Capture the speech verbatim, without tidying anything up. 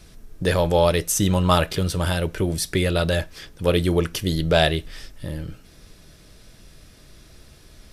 Det har varit Simon Marklund som var här och provspelade. Det var det Joel Kviberg.